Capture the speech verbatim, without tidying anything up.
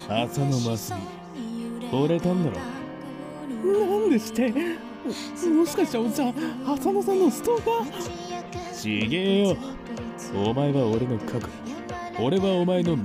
朝のマスに惚れたんだろ。なんでして、もしかしておっちゃん浅野さんのストーカー？ちげえよ。お前は俺の過去、俺はお前の